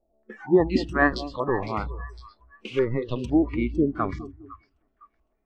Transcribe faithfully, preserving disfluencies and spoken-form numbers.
vê en Express có đồ họa về hệ thống vũ khí trên tàu.